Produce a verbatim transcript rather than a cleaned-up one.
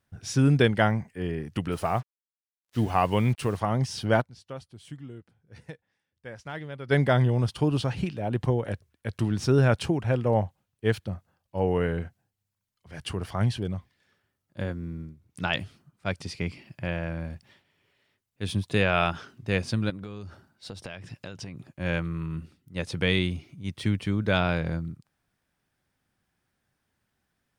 siden dengang øh, du er blevet far. Du har vundet Tour de France, verdens største cykelløb. Da jeg snakkede med dig dengang, Jonas, troede du så helt ærligt på, at, at du ville sidde her to og et halvt år efter og, øh, og være Tour de France-vinder? Øhm, nej, faktisk ikke. Øh, jeg synes, det er, det er simpelthen gået så stærkt, alting. Øhm, ja, tilbage i, i tyve tyve, der... Øh,